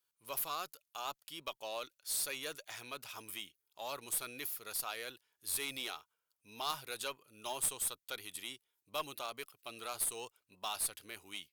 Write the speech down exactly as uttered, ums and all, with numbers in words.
وفات آپ کی بقول سید احمد حموی اور مصنف رسائل زینیہ ماہ رجب نو سو ستر ہجری بمطابق پندرہ سو باسٹھ میں ہوئی۔